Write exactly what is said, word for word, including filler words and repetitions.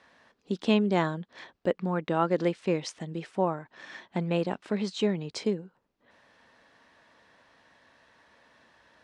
He came down, but more doggedly fierce than before, and made up for his journey too.